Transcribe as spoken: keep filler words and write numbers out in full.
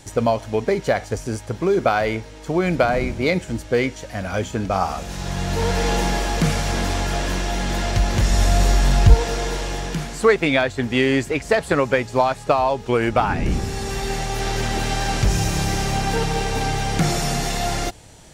the multiple beach accesses to Blue Bay, Tawoon Bay, the entrance beach and Ocean Bars. Sweeping ocean views, exceptional beach lifestyle, Blue Bay.